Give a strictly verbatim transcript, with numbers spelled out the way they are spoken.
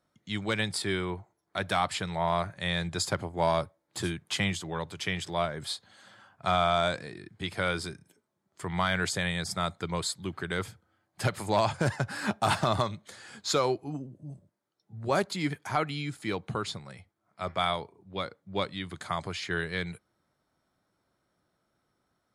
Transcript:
you went into adoption law and this type of law to change the world, to change lives, uh, because it, from my understanding, it's not the most lucrative type of law. um, so what do you, how do you feel personally about what, what you've accomplished here? And